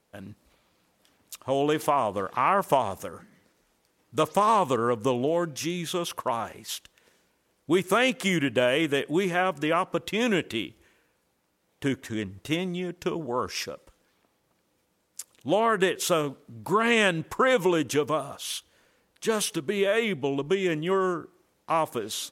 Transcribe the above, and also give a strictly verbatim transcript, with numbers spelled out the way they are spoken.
And Holy Father, our Father, the Father of the Lord Jesus Christ, we thank you today that we have the opportunity to continue to worship. Lord, it's a grand privilege of us just to be able to be in your office